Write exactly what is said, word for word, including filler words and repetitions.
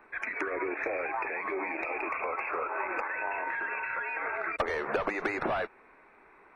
Bravo five, Tango United Foxtrot. Okay, W B five.